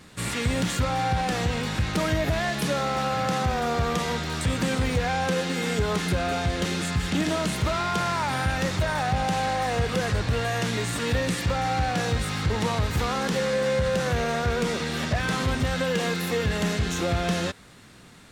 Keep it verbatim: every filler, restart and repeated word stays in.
See you try, throw your hands up to the reality of times. You know spite that when the blend is sweet and spice, we're rolling thunder and we'll never let feeling dry.